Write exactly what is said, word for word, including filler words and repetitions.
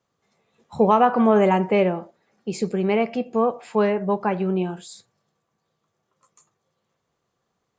Jugaba como delantero y su primer equipo fue Boca Juniors.